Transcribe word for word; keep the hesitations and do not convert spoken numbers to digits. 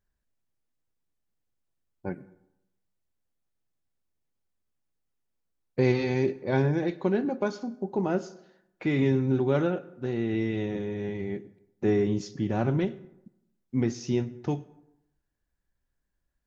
Eh, eh, con él me pasa un poco más que en lugar de, de inspirarme, me siento